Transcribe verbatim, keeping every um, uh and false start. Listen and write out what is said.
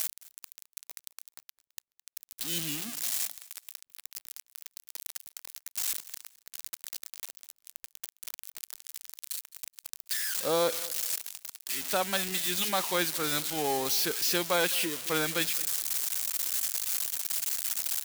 Uhum. Uh, e tá, mas me diz uma coisa, por exemplo, se, se eu bati, por exemplo, a gente...